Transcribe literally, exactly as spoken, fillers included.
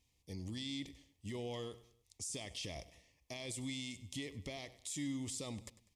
and read your Sack Chat. As we get back to some